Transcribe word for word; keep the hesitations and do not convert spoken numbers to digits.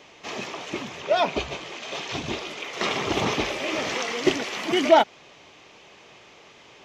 Good job.